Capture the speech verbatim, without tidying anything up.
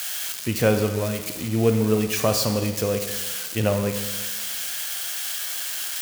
because of like, you wouldn't really trust somebody to like, you know, like